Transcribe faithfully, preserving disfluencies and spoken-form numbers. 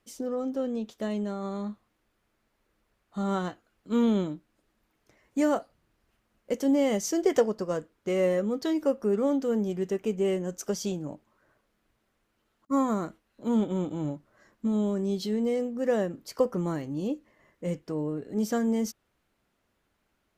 イスのロンドンに行きたいな。はい。うん。いや、えっとね、住んでたことがあって、もうとにかくロンドンにいるだけで懐かしいの。はい。うんうんうん。もうにじゅうねんぐらい近く前に、えっと、に、さんねん